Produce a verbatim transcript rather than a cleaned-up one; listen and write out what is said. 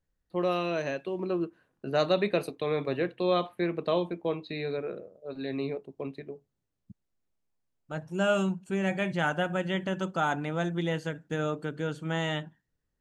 थोड़ा है तो मतलब ज़्यादा भी कर सकता हूँ मैं बजट। तो आप फिर बताओ फिर कौन सी अगर लेनी हो तो कौन सी लूँ। मतलब फिर अगर ज्यादा बजट है तो कार्निवल भी ले सकते हो, क्योंकि उसमें